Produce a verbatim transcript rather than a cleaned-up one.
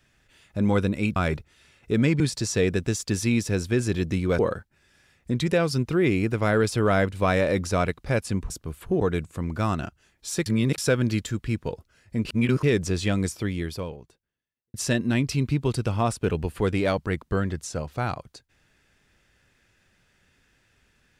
and more than eight died. It may be used to say that this disease has visited the U S In two thousand three, the virus arrived via exotic pets imported from Ghana, seventy-two people, including kids as young as three years old. It sent nineteen people to the hospital before the outbreak burned itself out.